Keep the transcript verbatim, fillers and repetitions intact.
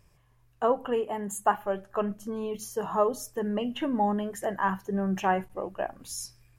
Oakley and Stafford continued to host the major mornings and afternoon drive programs.